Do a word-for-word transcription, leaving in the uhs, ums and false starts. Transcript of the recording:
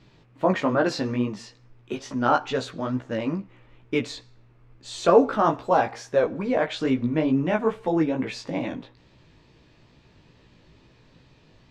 Functional medicine means it's not just one thing. It's so complex that we actually may never fully understand.